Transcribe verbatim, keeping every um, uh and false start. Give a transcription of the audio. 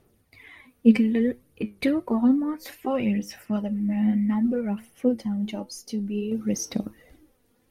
It, l- it took almost four years for the number of full-time jobs to be restored.